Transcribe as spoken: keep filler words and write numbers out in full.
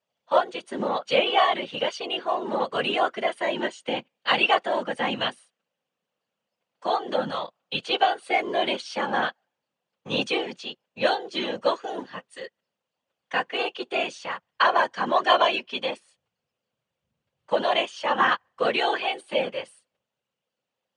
本日も ジェイアール 東日本をご利用くださいましてありがとうございます。今度のいちばん線の列車はにじゅうじよんじゅうごふん発各駅停車安房鴨川行きです。この列車はご両編成です。